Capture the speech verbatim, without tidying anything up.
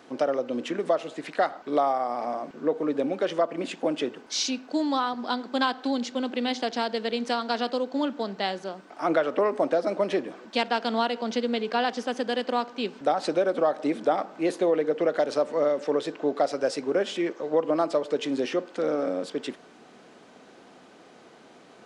Montarea la domiciliu va justifica la locul lui de muncă și va primi și concediu. Și cum până atunci, până primește acea adeverință, angajatorul cum îl pontează? Angajatorul pontează în concediu. Chiar dacă nu are concediu medical, acesta se dă retroactiv? Da, se dă retroactiv, da. Este o legătură care s-a folosit cu Casa de Asigurări și ordonanța o sută cincizeci și opt specifică.